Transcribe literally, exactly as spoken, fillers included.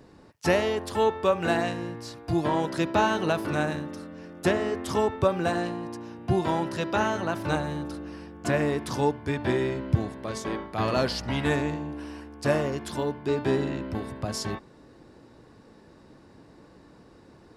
T'es trop omelette pour entrer par la fenêtre. T'es trop omelette pour entrer par la fenêtre. T'es trop bébé pour passer par la cheminée. T'es trop bébé pour passer